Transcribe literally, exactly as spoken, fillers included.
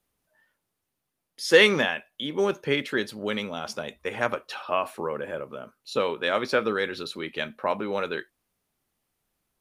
saying that, even with Patriots winning last night, they have a tough road ahead of them. So they obviously have the Raiders this weekend, probably one of their